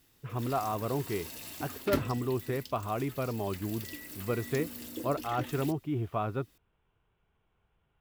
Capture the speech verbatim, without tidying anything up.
حملہ آوروں کے اکثر حملوں سے پہاڑی پر موجود ورثے اور آشرموں کی حفاظت